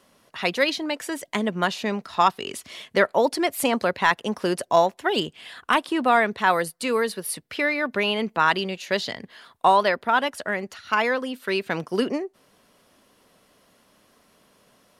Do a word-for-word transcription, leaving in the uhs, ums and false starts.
hydration mixes, and mushroom coffees. Their ultimate sampler pack includes all three. I Q Bar empowers doers with superior brain and body nutrition. All their products are entirely free from gluten,